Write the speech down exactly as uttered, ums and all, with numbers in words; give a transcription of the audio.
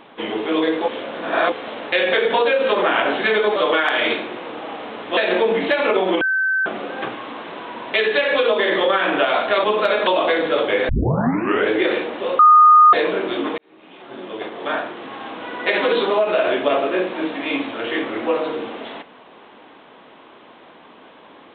quello che ah, e per poter tornare si deve ormai conquistare con quello e se quello che comanda capottare la pensa bene sempre quello che comanda e questo guardare riguarda destra e sinistra, centro, riguarda tutto.